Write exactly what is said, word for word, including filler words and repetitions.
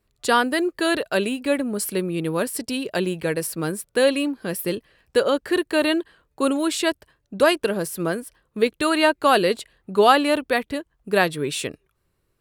چانٛدن کٔر علی گڑھ مسلم یونیورسٹی علی گڑھس منٛز تعلیٖم حٲصِل تہٕ ٲخٕر کٔرٕن کُنہٕ وُہ شتھ دۄیِہ ترٛہس منٛز وکٹوریہ کالج گوالیر پٮ۪ٹھٕ گریجویشن۔